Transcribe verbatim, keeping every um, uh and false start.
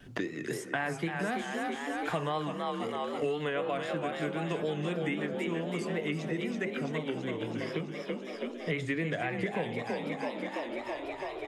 Erkekler kanal olmaya başladıklarında onları delirtiyor olmasını ejderin de kanal oluyor oluşu. Ejderin de erkek olması.